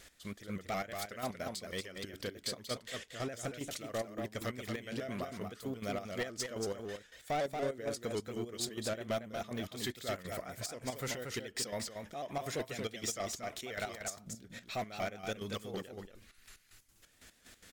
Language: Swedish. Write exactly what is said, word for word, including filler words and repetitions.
som till och med bär efternamnet som är helt ute liksom. Så att jag har läst artiklar av olika familjemedlemmar som betonar att vi älskar vår farbror, vi älskar vår bror och så vidare, men han är ute och cyklar ungefär. Så att man försöker liksom, ja, man försöker ändå visa, markera att han är den udda fågeln.